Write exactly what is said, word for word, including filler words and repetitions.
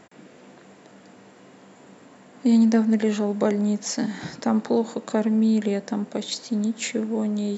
я недавно лежал в больнице там плохо кормили я там почти ничего не